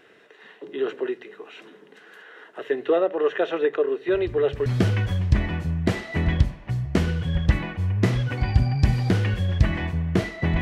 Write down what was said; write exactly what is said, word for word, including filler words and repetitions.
y los políticos, acentuada por los casos de corrupción y por las políticas.